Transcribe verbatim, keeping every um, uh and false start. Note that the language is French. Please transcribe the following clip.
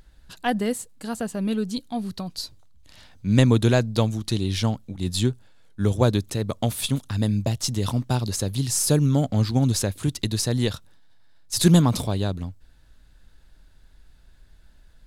Hadès grâce à sa mélodie envoûtante. Même au-delà d'envoûter les gens ou les dieux, le roi de Thèbes, Amphion, a même bâti des remparts de sa ville seulement en jouant de sa flûte et de sa lyre. C'est tout de même incroyable, hein.